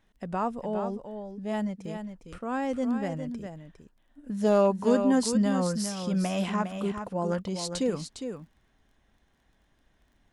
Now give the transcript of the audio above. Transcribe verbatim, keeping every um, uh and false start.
Above all, Above all vanity, vanity, pride and pride vanity. And vanity. Though goodness, Though goodness knows, knows he may he have may good have qualities, good qualities too. too.